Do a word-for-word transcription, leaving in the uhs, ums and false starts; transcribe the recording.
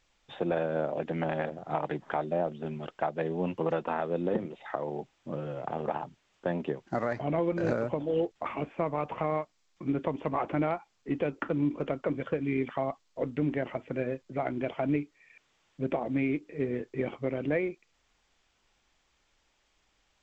ስለ ዕድመ አቅሪብ ካለ አብዘመር ካባይውን ብረት ሀበላይ መስሐው አብርሃም thank you أنا ونقوم حساباتك نتم سمعتنا يتقم يتقم في خليل عدم غير حسنة زعن غير خني بطعمي يخبر لي